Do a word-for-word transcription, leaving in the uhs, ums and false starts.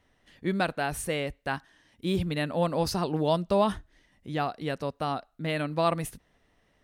Ymmärtää se, että ihminen on osa luontoa, ja, ja tota, meidän on varmistettu